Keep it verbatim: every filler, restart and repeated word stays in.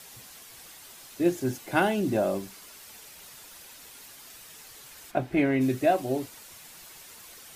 This is kind of appearing the devil